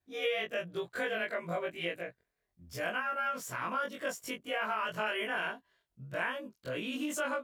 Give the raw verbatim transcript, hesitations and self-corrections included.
एतत् दुःखजनकं भवति यत् जनानां सामाजिकस्थित्याः आधारेण ब्याङ्क् तैः सह